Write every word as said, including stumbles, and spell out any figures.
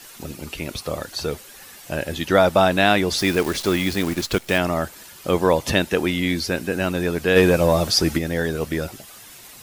when, when camp starts. So uh, as you drive by now, you'll see that we're still using it. We just took down our overall tent that we used down there the other day. That'll obviously be an area that'll be a